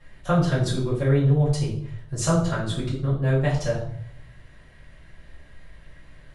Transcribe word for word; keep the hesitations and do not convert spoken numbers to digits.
Sometimes we were very naughty, and sometimes we did not know better.